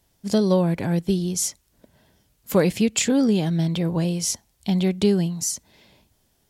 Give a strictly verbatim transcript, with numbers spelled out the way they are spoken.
of the Lord are these. For if you truly amend your ways and your doings,